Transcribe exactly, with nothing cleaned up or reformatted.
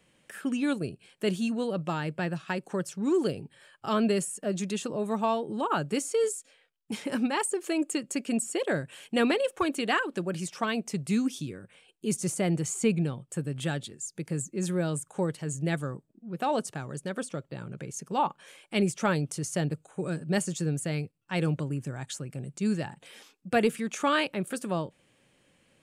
clearly that he will abide by the High Court's ruling on this uh, judicial overhaul law. This is a massive thing to, to consider. Now, many have pointed out that what he's trying to do here is to send a signal to the judges, because Israel's court has never, with all its powers, never struck down a basic law. And he's trying to send a, a message to them saying, I don't believe they're actually going to do that. But if you're trying, and first of all,